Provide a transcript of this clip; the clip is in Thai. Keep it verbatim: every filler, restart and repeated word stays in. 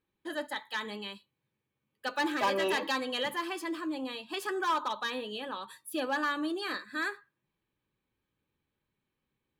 เธอจะจัดการยังไงกับปัญหานี้จะจัดการยังไงแล้วจะให้ฉันทำยังไงให้ฉันรอต่อไปอย่างเงี้ยเหรอเสียเวลาไหมเนี่ยฮะ